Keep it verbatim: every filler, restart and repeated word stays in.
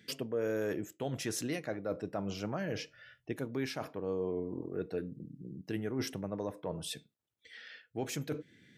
чтобы в том числе, когда ты там сжимаешь, ты как бы и шахту это, тренируешь, чтобы она была в тонусе. В общем-то,